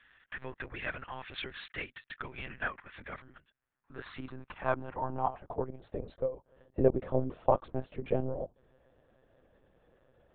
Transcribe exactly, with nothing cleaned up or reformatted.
I vote that we have an officer of state to go in and out with the government, with a seat in the cabinet or not, according as things go, and that we call him Foxmaster General.